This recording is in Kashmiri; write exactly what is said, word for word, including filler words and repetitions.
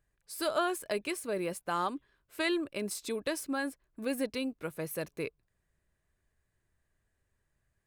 سۄ ٲس أکِس ؤرۍیَس تام فلم انسٹیٹیوٹس منٛز وزٹنگ پروفیسر تہِ۔